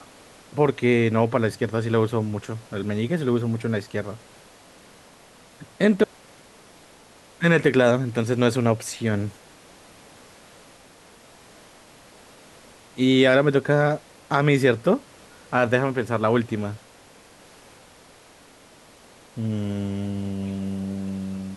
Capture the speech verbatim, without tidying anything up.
Porque no, para la izquierda sí lo uso mucho. El meñique sí lo uso mucho en la izquierda. Ento- en el teclado, entonces no es una opción. Y ahora me toca a mí, ¿cierto? A ver, déjame pensar la última. Mm,